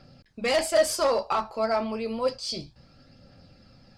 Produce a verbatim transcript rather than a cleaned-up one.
Mbese so akora murimo ki?